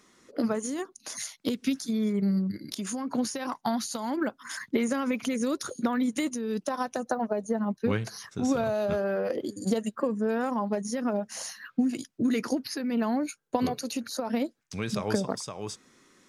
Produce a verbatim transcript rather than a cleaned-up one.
on va dire, et puis qui, qui font un concert ensemble, les uns avec les autres, dans l'idée de taratata, on va dire un peu, oui, où il euh, y a des covers, on va dire, euh, où, où les groupes se mélangent pendant oui. toute une soirée. Oui, ça, Donc, ressent, euh, voilà. ça, ressent,